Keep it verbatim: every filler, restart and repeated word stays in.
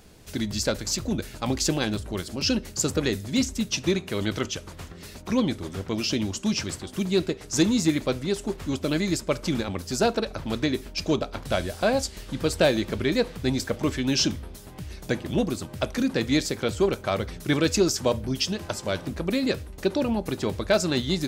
три десятых секунды, а максимальная скорость машины составляет двести четыре километра в час. Кроме того, для повышения устойчивости студенты занизили подвеску и установили спортивные амортизаторы от модели Skoda Octavia эй эс и поставили кабриолет на низкопрофильные шины. Таким образом, открытая версия кроссовера Carrera превратилась в обычный асфальтный кабриолет, которому противопоказано ездить